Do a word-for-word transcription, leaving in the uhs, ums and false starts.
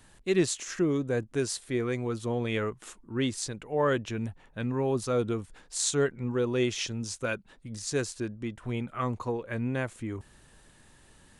It is true that this feeling was only of recent origin and rose out of certain relations that existed between uncle and nephew.